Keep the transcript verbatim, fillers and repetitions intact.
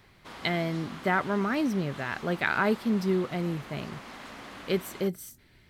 And that reminds me of that. Like, I can do anything. It's it's